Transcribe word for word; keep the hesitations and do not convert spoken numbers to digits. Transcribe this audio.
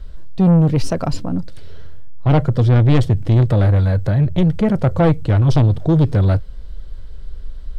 tynnyrissä kasvanut. Harakka tosiaan viestitti Iltalehdelle, että en, en kerta kaikkiaan osannut kuvitella, että